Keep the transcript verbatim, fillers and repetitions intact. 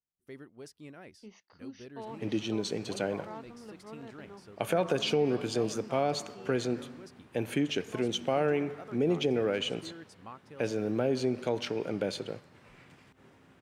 favorite whiskey and ice. No bitters Indigenous entertainer. I felt that Sean represents the past, present and future through inspiring many generations as an amazing cultural ambassador.